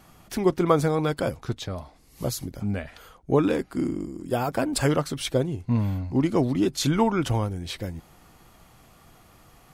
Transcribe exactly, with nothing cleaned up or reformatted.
같은 것들만 생각날까요? 그렇죠. 맞습니다. 네. 원래 그 야간 자율학습 시간이 음. 우리가 우리의 진로를 정하는 시간이